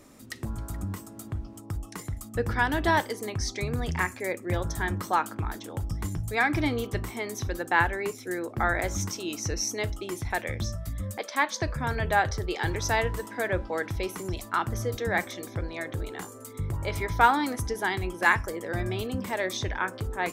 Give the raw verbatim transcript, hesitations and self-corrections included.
The ChronoDot is an extremely accurate real-time clock module. We aren't going to need the pins for the battery through R S T, so snip these headers. Attach the ChronoDot to the underside of the proto board facing the opposite direction from the Arduino. If you're following this design exactly, the remaining headers should occupy